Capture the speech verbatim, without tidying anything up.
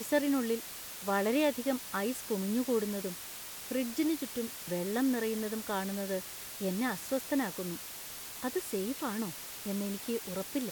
ഫ്രീസറിനുള്ളിൽ വളരെയധികം ഐസ് കുമിഞ്ഞുകൂടുന്നതും ഫ്രിഡ്ജിന് ചുറ്റും വെള്ളം നിറയുന്നതും കാണുന്നത് എന്നെ അസ്വസ്ഥനാക്കുന്നു. അത് സേഫ് ആണോ എന്ന് എനിക്ക് ഉറപ്പില്ല.